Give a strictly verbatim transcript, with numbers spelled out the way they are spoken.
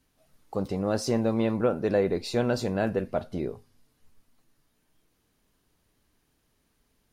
Continúa siendo miembro de la dirección nacional del partido.